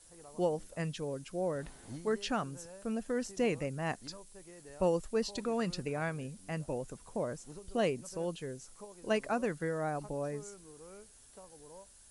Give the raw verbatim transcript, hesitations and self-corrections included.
Wolf and George Ward were chums from the first day they met. Both wished to go into the army, and both, of course, played soldiers, like other virile boys.